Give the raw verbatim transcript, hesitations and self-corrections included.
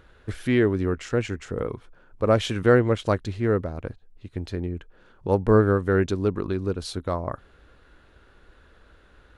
interfere with your treasure trove, but I should very much like to hear about it," he continued, while Burger very deliberately lit a cigar.